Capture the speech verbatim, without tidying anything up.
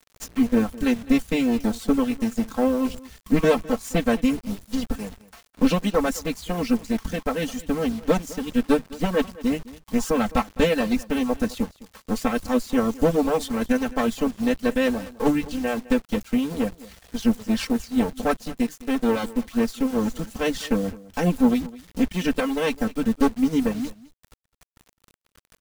Spinner pleine d'effets et de sonorités étranges, une heure pour s'évader et vibrer. Aujourd'hui, dans ma sélection, je vous ai préparé justement une bonne série de dubs bien habités, laissant la part belle à l'expérimentation. On s'arrêtera aussi un bon moment sur la dernière parution du net label Original Dub Catering. Je vous ai choisi trois titres extraits de la compilation toute fraîche Ivory. Et puis je terminerai avec un peu de dub minimaliste.